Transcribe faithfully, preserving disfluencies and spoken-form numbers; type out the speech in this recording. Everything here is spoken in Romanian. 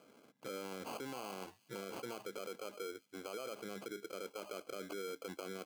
Suma, suma pe care toate, valoarea finanțării pe care toate atrage compania